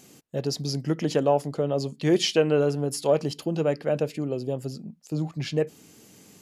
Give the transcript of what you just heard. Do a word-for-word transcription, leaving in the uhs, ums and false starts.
hätte es ein bisschen glücklicher laufen können. Also die Höchststände, da sind wir jetzt deutlich drunter bei Quantafuel. Also wir haben vers versucht, ein Schnäppchen